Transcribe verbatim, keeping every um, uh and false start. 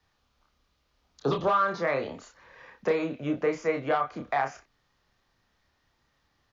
LeBron James. They you, they said y'all keep asking